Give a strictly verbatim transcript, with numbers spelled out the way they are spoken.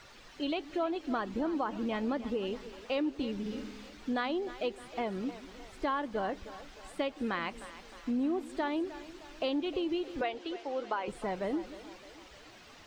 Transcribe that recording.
electronic माध्यम वाहिन्यांमध्ये M T V, nine x M, स्टारगट, set max, news time, N D T V twenty four by seven,